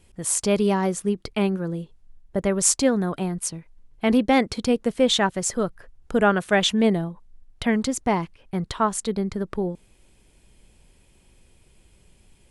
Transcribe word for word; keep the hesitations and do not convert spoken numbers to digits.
The steady eyes leaped angrily, but there was still no answer, and he bent to take the fish off his hook, put on a fresh minnow, turned his back, and tossed it into the pool.